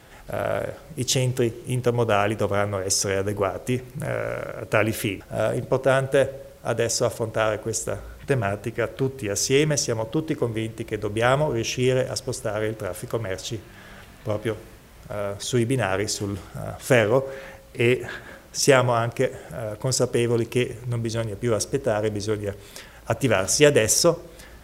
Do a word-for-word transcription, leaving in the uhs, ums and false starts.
Uh, I centri intermodali dovranno essere adeguati uh, a tali fini. È uh, importante adesso affrontare questa tematica tutti assieme, siamo tutti convinti che dobbiamo riuscire a spostare il traffico merci proprio uh, sui binari, sul uh, ferro, e siamo anche uh, consapevoli che non bisogna più aspettare, bisogna attivarsi adesso